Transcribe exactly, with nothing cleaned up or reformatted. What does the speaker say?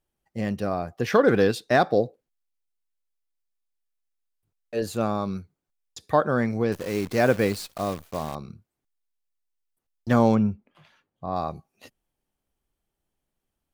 And uh, the short of it is Apple is um, is partnering with a database of um, known um,